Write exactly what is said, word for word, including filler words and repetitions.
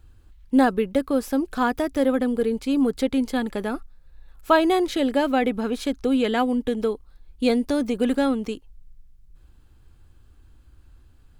నా బిడ్డ కోసం ఖాతా తెరవడం గురించి ముచ్చటించాను కదా, ఫైనాన్షియల్గా వాడి భవిష్యత్తు ఎలా ఉంటుందో ఎంతో దిగులుగా ఉంది.